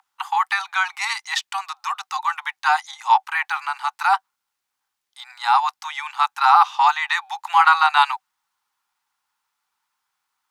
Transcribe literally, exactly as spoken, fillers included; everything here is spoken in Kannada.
ಹೋಟೆಲ್ಗಳಿಗೆ ಎಷ್ಟೊಂದು ದುಡ್ಡು ತಗೊಂಡ್ಬಿಟ್ಟ ಈ ಆಪರೇಟರ್ ನನ್ ಹತ್ರ. ಇನ್ಯಾವತ್ತೂ ಇವನ್ ಹತ್ರ ಹಾಲಿಡೇ ಬುಕ್ ಮಾಡಲ್ಲ ನಾನು.